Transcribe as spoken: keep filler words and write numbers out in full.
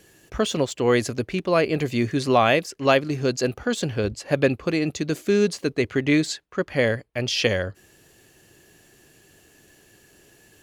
Personal stories of the people I interview whose lives, livelihoods, and personhoods have been put into the foods that they produce, prepare, and share.